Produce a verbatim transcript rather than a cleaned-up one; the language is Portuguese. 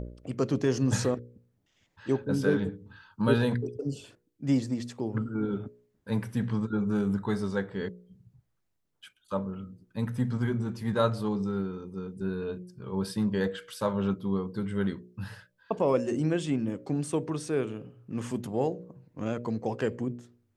E para tu teres noção, eu... É sério? Mas em que... Diz, diz, desculpa. De, em que tipo de, de, de coisas é que... expressavas? Em que tipo de, de atividades ou, de, de, de, ou assim é que expressavas a tua, o teu desvario? Opa, olha, imagina, começou por ser no futebol, não é? Como qualquer puto.